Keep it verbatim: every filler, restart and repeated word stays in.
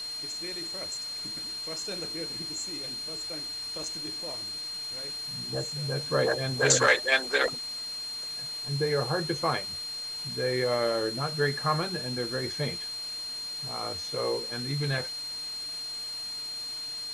It's really first. First time that we are going to see, and first time, first to be formed, right? That's, so, that's right. And that's right. And they're and they are hard to find. They are not very common, and they're very faint. Uh, so, and even after